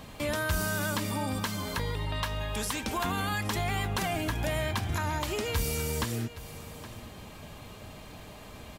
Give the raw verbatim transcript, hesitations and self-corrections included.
yangu tuzikwote baby.